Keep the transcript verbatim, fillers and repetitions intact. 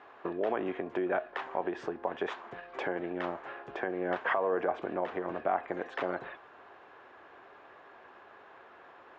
and warmer. You can do that obviously by just turning a, turning a color adjustment knob here on the back, and it's going to